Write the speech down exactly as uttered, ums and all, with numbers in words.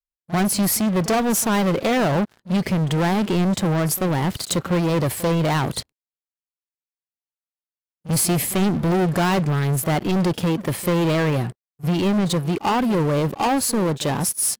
Once you see the double-sided arrow, you can drag in towards the left to create a fade out. You see faint blue guidelines that indicate the fade area. The image of the audio wave also adjusts,